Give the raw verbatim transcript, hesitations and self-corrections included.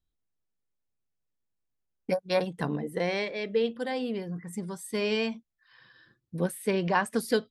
É, então, mas é é bem por aí mesmo, que assim, você você gasta o seu